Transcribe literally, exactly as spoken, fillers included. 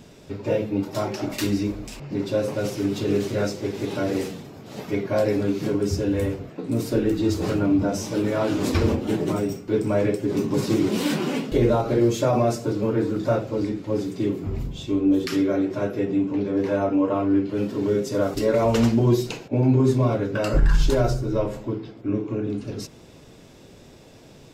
Tehnic, tactic, fizic. Deci astea sunt cele trei aspecte care, pe care noi trebuie să le, nu să le gestionăm, dar să le ajustăm cât mai, cât mai repede posibil. Okay, dacă reușeam astăzi un rezultat pozitiv și un meci de egalitate din punct de vedere al moralului pentru băieții Rapid, era un boost, un boost mare, dar și astăzi au făcut lucruri interesante.